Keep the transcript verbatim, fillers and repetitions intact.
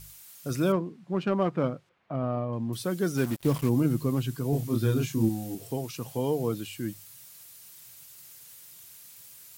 אז לאור, כמו שאמרת, המושג הזה, ביטוח לאומי וכל מה שכרוך בו, זה איזשהו חור שחור, או איזשהו